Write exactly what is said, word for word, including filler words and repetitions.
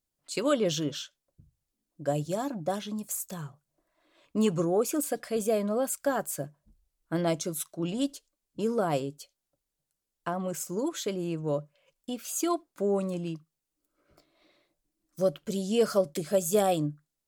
Чего лежишь?» Гояр даже не встал, не бросился к хозяину ласкаться, а начал скулить и лаять. А мы слушали его и все поняли. «Вот приехал ты, хозяин,